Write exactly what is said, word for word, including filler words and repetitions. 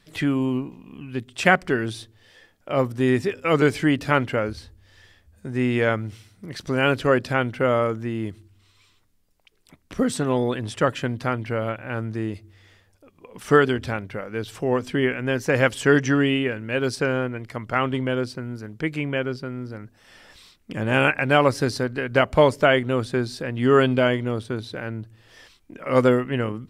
to the chapters of the th- other three tantras, the um, explanatory tantra, the personal instruction tantra, and the further tantra. There's four, three, and then they have surgery and medicine and compounding medicines and picking medicines and and ana- analysis, uh, pulse diagnosis and urine diagnosis and other, you know,